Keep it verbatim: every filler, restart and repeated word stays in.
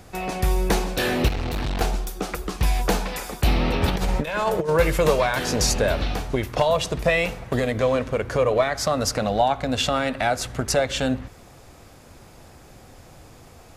Now we're ready for the waxing step. We've polished the paint. We're going to go in and put a coat of wax on that's going to lock in the shine, add some protection.